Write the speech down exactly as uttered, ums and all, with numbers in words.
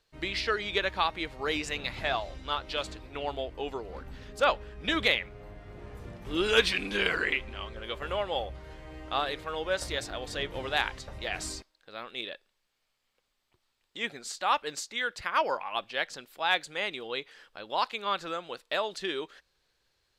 be sure you get a copy of Raising Hell, not just normal Overlord. So, new game. Legendary. No, I'm going to go for normal. Uh, Infernal Abyss, yes, I will save over that. Yes, because I don't need it. You can stop and steer tower objects and flags manually by locking onto them with L two.